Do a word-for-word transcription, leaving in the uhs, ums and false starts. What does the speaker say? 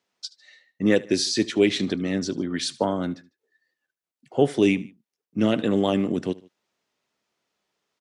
And yet this situation demands that we respond, hopefully not in alignment with